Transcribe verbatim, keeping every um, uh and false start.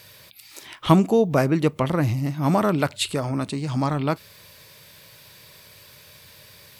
हमको बाइबल जब पढ़ रहे हैं, हमारा लक्ष्य क्या होना चाहिए? हमारा लक्ष्य